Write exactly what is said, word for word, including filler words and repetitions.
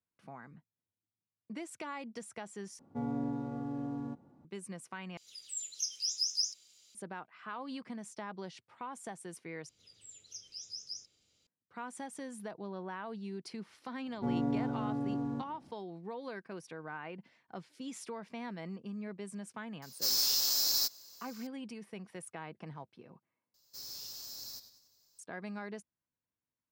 form. This guide discusses business finance about how you can establish processes for your processes that will allow you to finally get off the awful roller coaster ride of feast or famine in your business finances. I really do think this guide can help you. Starving artist